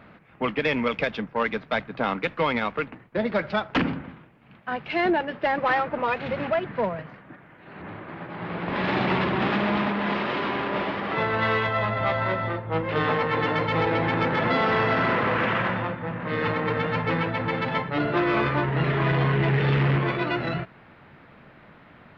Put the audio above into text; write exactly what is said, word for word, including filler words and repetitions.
We'll get in. We'll catch him before he gets back to town. Get going, Alfred. Very good, sir. I can't understand why Uncle Martin didn't wait for us.